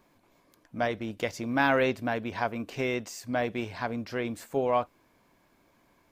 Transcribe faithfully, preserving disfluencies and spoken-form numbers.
maybe getting married, maybe having kids, maybe having dreams for our